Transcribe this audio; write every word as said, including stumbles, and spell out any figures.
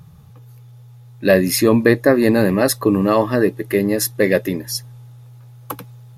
La edición beta viene además con una hoja de pequeñas pegatinas.